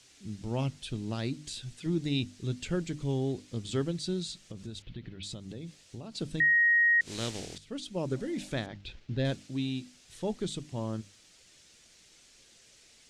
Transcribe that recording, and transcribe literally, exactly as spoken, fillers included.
brought to light through the liturgical observances of this particular Sunday. Lots of things levels. First of all, the very fact that we focus upon